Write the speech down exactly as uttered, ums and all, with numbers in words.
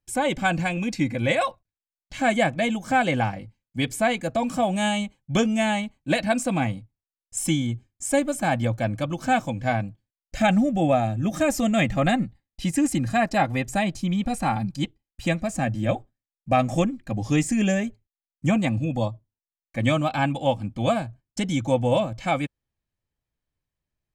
ใช้ผ่านทางมือถือกันแล้วถ้าอยากได้ลูกค้าหลายๆเว็บไซต์ก็ต้องเข้าง่ายเบิ่งง่ายและทันสมัย สี่ ใช้ภาษาเดียวกันกับลูกค้าของท่านท่านฮู้บ่ว่าลูกค้าส่วนน้อยเท่านั้นที่ซื้อสินค้าจากเว็บไซต์ที่มีภาษาอังกฤษเพียงภาษาเดียวบางคนก็บ่เคยซื้อเลยย้อนหยังฮู้บ่ก็ย้อนว่าอ่านบ่ออกหั่นตัวจะดีกว่าบ่ถ้า